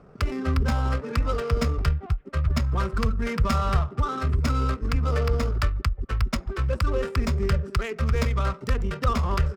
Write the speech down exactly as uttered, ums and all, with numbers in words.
In the river, one good river, one good river. The Suez City, straight to the river, dirty dogs.